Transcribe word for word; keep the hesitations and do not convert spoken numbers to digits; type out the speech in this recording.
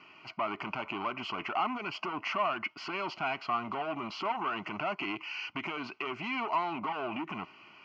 by the Kentucky legislature. I'm going to still charge sales tax on gold and silver in Kentucky, because if you own gold, you can